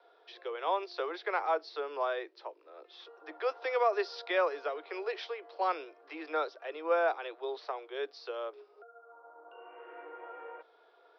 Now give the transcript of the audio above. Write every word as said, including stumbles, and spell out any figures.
which is going on. So we're just going to add some like top notes. The good thing about this scale is that we can literally plant these notes anywhere and it will sound good. So